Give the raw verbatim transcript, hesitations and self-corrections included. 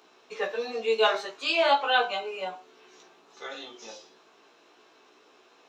ਖਤਮ ਜੀ ਗੱਲ ਸੱਚੀ ਆ ਭਰਾ ਗਿਆ ਵੀ ਆ ਕਿਹੜੀ ਯੂਪੀ